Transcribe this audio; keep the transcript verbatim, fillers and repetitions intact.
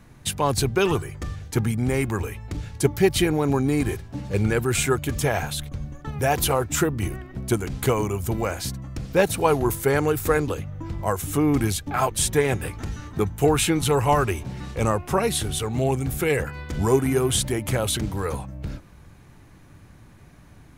responsibility, to be neighborly, to pitch in when we're needed, and never shirk a task. That's our tribute to the Code of the West. That's why we're family-friendly. Our food is outstanding, the portions are hearty, and our prices are more than fair. Rodeo Steakhouse and Grill.